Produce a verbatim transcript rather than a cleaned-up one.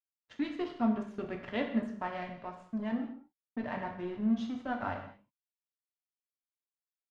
Schließlich kommt es zur Begräbnisfeier in Bosnien mit einer wilden Schießerei.